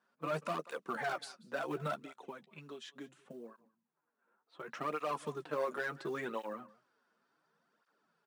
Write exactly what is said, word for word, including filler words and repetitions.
but I thought that perhaps that would not be quite English good form. So I trotted off with a telegram to Leonora.